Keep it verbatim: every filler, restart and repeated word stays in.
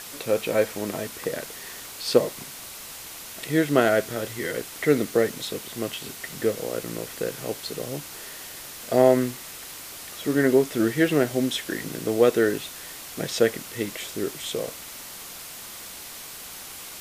touch, iPhone, iPad. So, here's my iPod here. I turned the brightness up as much as it could go. I don't know if that helps at all. Um, so we're going to go through. Here's my home screen, and the weather is my second page through. So